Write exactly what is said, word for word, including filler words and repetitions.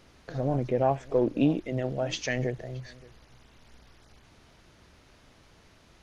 Cause I want to get off, go eat, and then watch Stranger Things.